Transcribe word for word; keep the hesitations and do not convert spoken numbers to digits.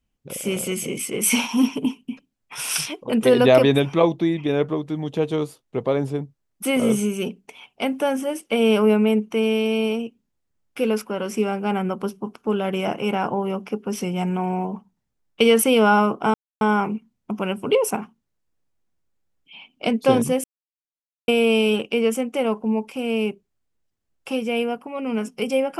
Sí, sí, sí, sí, sí. Ok, Entonces lo ya que... viene el plot twist, viene el plot twist, muchachos, prepárense. Sí, A sí, ver. sí, sí. Entonces, eh, obviamente que los cuadros iban ganando pues popularidad, era obvio que pues ella no, ella se iba a, a- a poner furiosa. Sí. Entonces, eh, ella se enteró como que, que ella iba como en unas, ella iba